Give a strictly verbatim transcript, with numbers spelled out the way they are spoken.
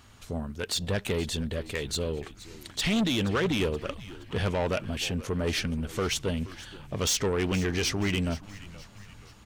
form that's decades and decades old. It's handy in radio, though, to have all that much information in the first thing of a story when you're just reading a